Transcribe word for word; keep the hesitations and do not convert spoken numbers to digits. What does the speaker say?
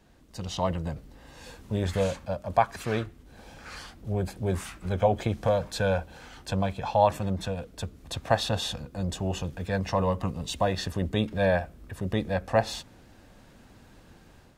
to the side of them. We used a, a back three with with the goalkeeper to to make it hard for them to, to to press us, and to also again try to open up that space if we beat their if we beat their press.